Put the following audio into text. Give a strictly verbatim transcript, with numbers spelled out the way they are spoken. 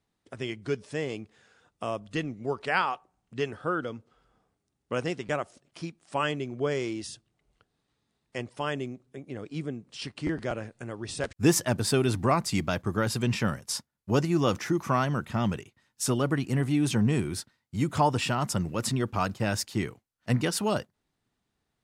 I think, a good thing. Uh, didn't work out, didn't hurt them, but I think they got to f- keep finding ways and finding, you know, even Shakir got a, a reception. This episode is brought to you by Progressive Insurance. Whether you love true crime or comedy, celebrity interviews or news, you call the shots on what's in your podcast queue. And guess what?